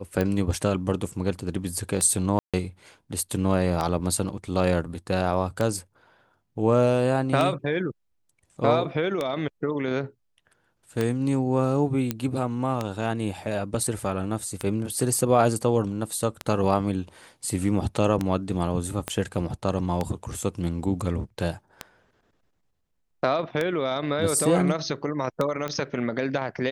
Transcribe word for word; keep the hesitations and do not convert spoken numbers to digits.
فاهمني. وبشتغل برضو في مجال تدريب الذكاء الصناعي الاصطناعي على مثلا اوتلاير بتاع وهكذا. ويعني طب حلو. طب اه حلو يا عم الشغل ده. فاهمني. وهو بيجيب همها يعني، ح- بصرف على نفسي فاهمني. بس لسه بقى عايز اطور من نفسي اكتر واعمل سي في محترم واقدم على وظيفة في شركة محترمة واخد كورسات من جوجل وبتاع. طب حلو يا عم، ايوه بس طور يعني نفسك، كل ما هتطور نفسك في المجال ده هتلاقي